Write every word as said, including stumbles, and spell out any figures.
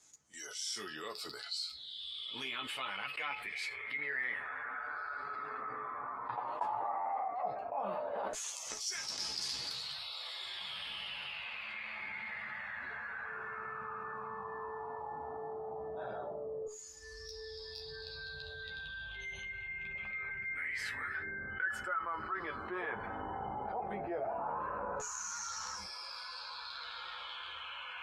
You're sure you're up for this? Lee, I'm fine. I've got this. Give me your hand. Nice one. Next time I'm bringing Ben. Help me get out.